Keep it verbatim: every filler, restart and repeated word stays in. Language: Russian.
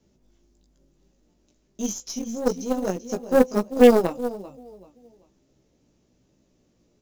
из чего делается кока кола